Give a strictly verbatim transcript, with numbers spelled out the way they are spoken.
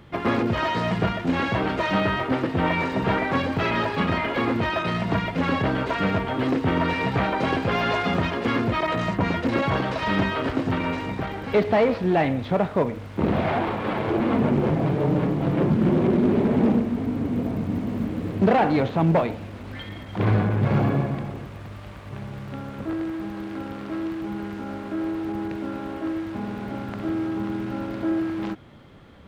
Esta es la emisora joven. Radio Samboy.